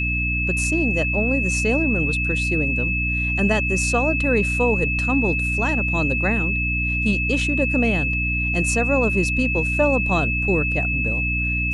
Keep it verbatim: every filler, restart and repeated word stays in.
But seeing that only the sailorman was pursuing them, and that this solitary foe had tumbled flat upon the ground, he issued a command, and several of his people fell upon poor Cap'n Bill,